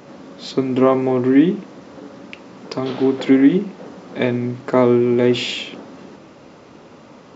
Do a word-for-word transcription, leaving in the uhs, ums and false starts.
Sundramoorthy, Tanguturi and Kailash